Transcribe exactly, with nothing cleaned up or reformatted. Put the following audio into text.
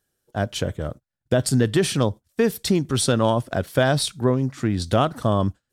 at checkout. That's an additional fifteen percent off at fast growing trees dot com